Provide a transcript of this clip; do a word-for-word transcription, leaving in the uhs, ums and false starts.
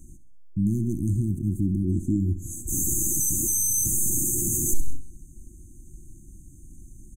Now that I have everybody here,